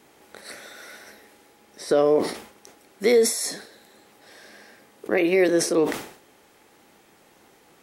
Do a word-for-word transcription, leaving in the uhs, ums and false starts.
So this right here, this little